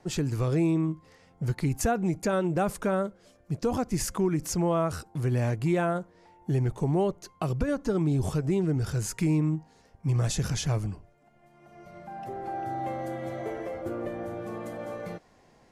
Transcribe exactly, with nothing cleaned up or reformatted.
של דברים, וכיצד ניתן דווקא מתוך התסכול לצמוח ולהגיע למקומות הרבה יותר מיוחדים ומחזקים ממה שחשבנו.